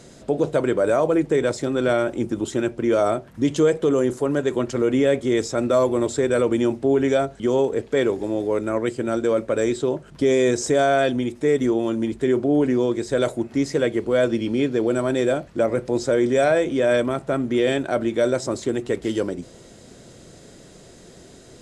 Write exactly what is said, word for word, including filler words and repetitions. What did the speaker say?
Poco está preparado para la integración de las instituciones privadas. Dicho esto, los informes de Contraloría que se han dado a conocer a la opinión pública, yo espero, como gobernador regional de Valparaíso, que sea el Ministerio o el Ministerio Público, que sea la justicia la que pueda dirimir de buena manera las responsabilidades y además también aplicar las sanciones que aquello amerita.